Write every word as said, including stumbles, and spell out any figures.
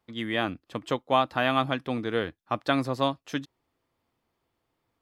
하기 위한 접촉과 다양한 활동들을 앞장서서 추진